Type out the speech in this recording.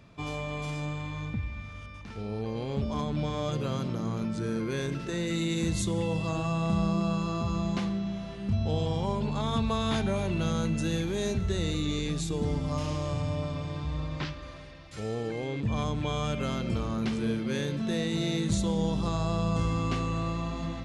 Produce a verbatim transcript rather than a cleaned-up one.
Om Amarana Jevente Soha. Om Amarana Jevente Soha. Om Amarana Jevente Soha.